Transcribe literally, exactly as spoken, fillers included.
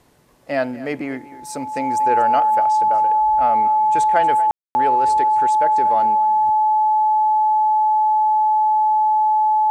and maybe some things that are not fast about it. Um, just kind of realistic perspective on